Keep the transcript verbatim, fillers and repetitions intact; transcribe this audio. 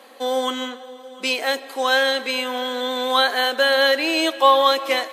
بأكواب وأباريق وكأس